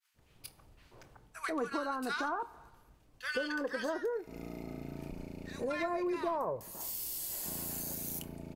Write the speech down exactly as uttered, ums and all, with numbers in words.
Then we put on the top, turn on the compressor, and away we go.